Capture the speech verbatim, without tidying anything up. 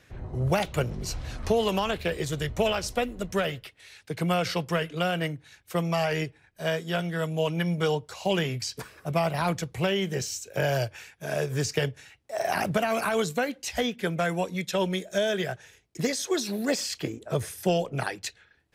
Weapons. Paul the Moniker is with me. Paul, I've spent the break, the commercial break, learning from my uh, younger and more nimble colleagues about how to play this uh, uh, this game. Uh, but I, I was very taken by what you told me earlier. This was risky of Fortnite.